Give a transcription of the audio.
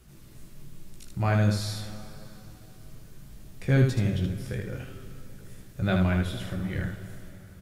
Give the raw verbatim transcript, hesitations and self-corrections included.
minus cotangent theta. And that minus is from here.